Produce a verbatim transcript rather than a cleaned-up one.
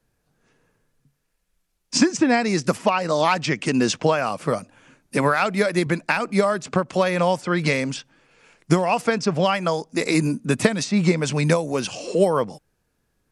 Cincinnati has defied logic in this playoff run. They were out. They've been out yards per play in all three games. Their offensive line in the Tennessee game, as we know, was horrible.